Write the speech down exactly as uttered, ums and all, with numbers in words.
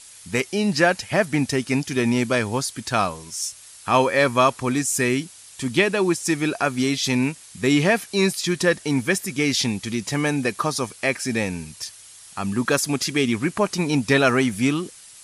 The injured have been taken to the nearby hospitals. However, police say, together with civil aviation, they have instituted investigation to determine the cause of accident. I'm Lucas Mutibedi reporting in Delareyville,